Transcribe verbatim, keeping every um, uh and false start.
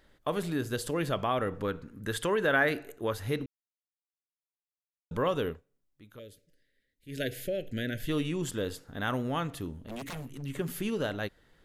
obviously the story's about her, but the story that I was hit with brother, because he's like, fuck, man, I feel useless and I don't want to. And you can you can feel that, like,